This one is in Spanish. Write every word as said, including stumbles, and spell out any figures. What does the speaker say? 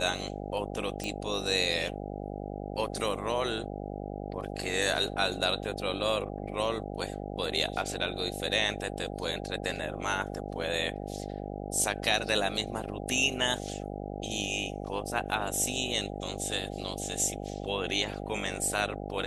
dan otro tipo de, otro rol, porque al, al darte otro rol, rol, pues podría hacer algo diferente, te puede entretener más, te puede sacar de la misma rutina y cosas así. Entonces no sé si podrías comenzar por